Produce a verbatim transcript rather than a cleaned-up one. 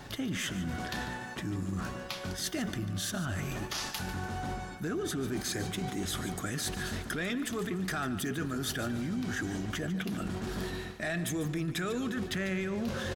to step inside. Those who have accepted this request claim to have encountered a most unusual gentleman, and to have been told a tale